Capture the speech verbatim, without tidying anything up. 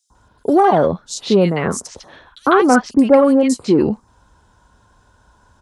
"Well," she announced, "I must be going in too."